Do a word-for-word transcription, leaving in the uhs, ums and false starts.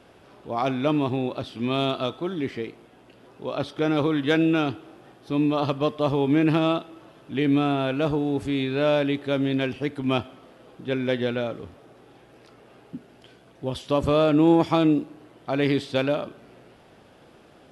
وعلمه أسماء كل شيء وأسكنه الجنة ثم أهبطه منها لما له في ذلك من الحكمة جل جلاله. واصطفى نوحا عليه السلام